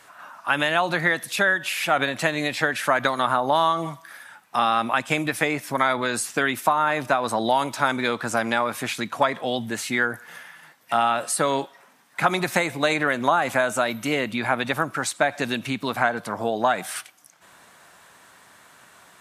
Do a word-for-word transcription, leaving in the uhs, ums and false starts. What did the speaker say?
I'm an elder here at the church. I've been attending the church for I don't know how long. Um, I came to faith when I was thirty-five. That was a long time ago because I'm now officially quite old this year. Uh, so coming to faith later in life, as I did, you have a different perspective than people have had it their whole life.